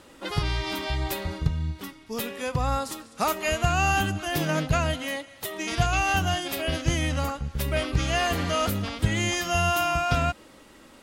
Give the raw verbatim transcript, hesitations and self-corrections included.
Porque vas a quedarte en la calle, tirada y perdida, vendiendo